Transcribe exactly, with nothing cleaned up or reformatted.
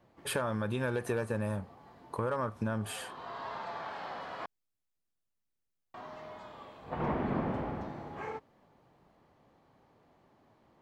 باشا، المدينة التي لا تنام، القاهرة ما بتنامش.